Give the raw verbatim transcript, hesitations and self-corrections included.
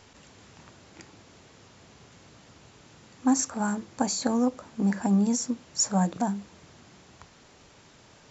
москва поселок механизм свадьба